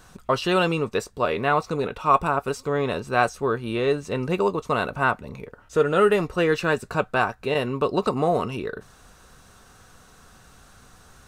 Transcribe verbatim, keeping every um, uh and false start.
I'll show you what I mean with display. Now it's going to be in the top half of the screen, as that's where he is, and take a look at what's going to end up happening here. So the Notre Dame player tries to cut back in, but look at Mullen here.